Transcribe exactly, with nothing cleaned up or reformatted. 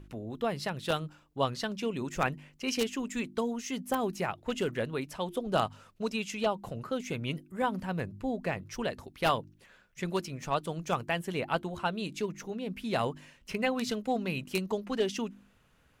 不断上升，网上就流传这些数据都是造假或者人为操纵的，目的是要恐吓选民，让他们不敢出来投票。全国警察总长丹斯里阿都哈密就出面辟谣，前代卫生部每天公布的数据